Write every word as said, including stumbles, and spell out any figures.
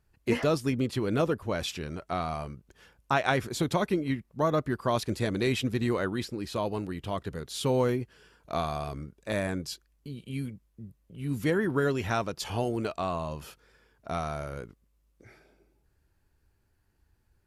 It does lead me to another question. Um, I, I so talking, you brought up your cross-contamination video. I recently saw one where you talked about soy, um, and you you very rarely have a tone of uh,